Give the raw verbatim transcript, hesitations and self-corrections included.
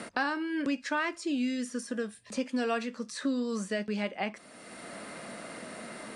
Um, we tried to use the sort of technological tools that we had access